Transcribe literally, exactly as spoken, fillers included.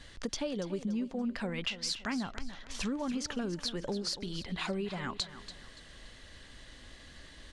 The tailor, with newborn courage, sprang up, threw on his clothes with all speed, and hurried out.